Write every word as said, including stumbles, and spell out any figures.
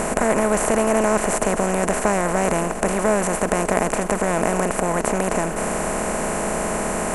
The partner was sitting at an office table near the fire writing, but he rose as the banker entered the room and went forward to meet him.